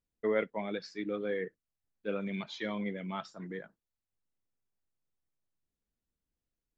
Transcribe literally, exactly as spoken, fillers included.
que ver con el estilo de, de la animación y demás también.